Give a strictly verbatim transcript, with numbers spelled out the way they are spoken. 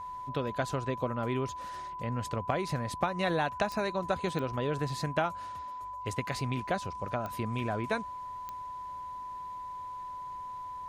de casos de coronavirus en nuestro país, en España. La tasa de contagios en los mayores de sesenta es de casi mil casos por cada cien mil habitantes.